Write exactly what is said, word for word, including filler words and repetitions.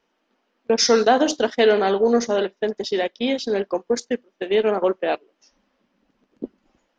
Los soldados trajeron a algunos adolescentes iraquíes en el compuesto y procedieron a golpearlos.